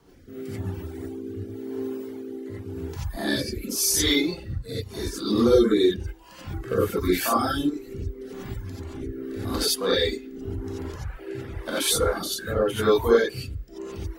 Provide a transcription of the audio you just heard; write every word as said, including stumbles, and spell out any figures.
As you can see, it is loaded perfectly fine. I'll display Extra House cards real quick.